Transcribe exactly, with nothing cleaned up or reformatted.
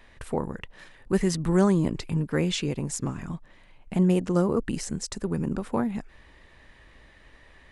forward with his brilliant, ingratiating smile and made low obeisance to the women before him.